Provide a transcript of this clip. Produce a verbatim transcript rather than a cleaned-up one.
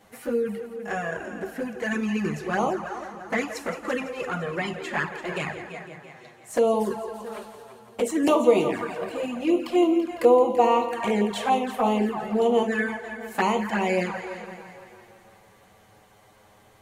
food, uh, the food that I'm eating as well. Thanks for putting me on the right track again. So it's a no-brainer, okay? You can go back and try and find one other fad diet